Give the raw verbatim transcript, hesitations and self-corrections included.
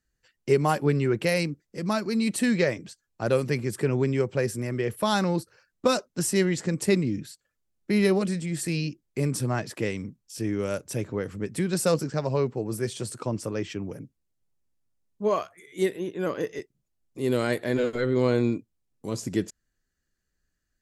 It might win you a game. It might win you two games. I don't think it's going to win you a place in the N B A Finals, but the series continues. B J, what did you see in tonight's game to uh, take away from it? Do the Celtics have a hope, or was this just a consolation win? Well, you, you know, it, you know, I, I know everyone wants to get